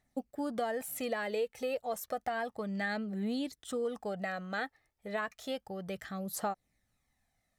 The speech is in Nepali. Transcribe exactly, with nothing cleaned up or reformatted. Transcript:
मुक्कुदल शिलालेखले अस्पतालको नाम वीर चोलको नाममा राखिएको देखाउँछ।